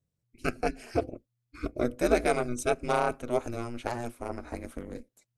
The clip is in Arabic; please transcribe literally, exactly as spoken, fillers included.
قلت لك انا من ساعة ما قعدت لوحدي انا مش عارف اعمل حاجة في البيت.